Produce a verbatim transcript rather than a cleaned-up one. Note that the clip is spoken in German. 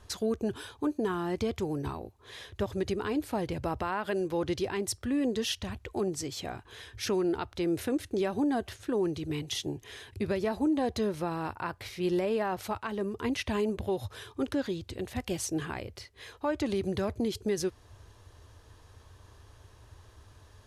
Routen und nahe der Donau. Doch mit dem Einfall der Barbaren wurde die einst blühende Stadt unsicher. Schon ab dem fünften Jahrhundert flohen die Menschen. Über Jahrhunderte war Aquileia vor allem ein Steinbruch und geriet in Vergessenheit. Heute leben dort nicht mehr so